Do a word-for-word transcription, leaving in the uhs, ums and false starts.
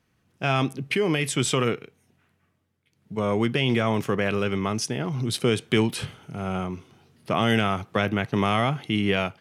Um, Pure Meats was sort of, well, we've been going for about eleven months now. It was first built, um, the owner, Brad McNamara, he uh,